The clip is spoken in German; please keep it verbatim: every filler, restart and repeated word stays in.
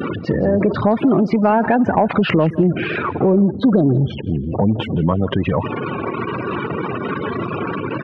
getroffen und sie war ganz aufgeschlossen und zugänglich. Und wir machen natürlich auch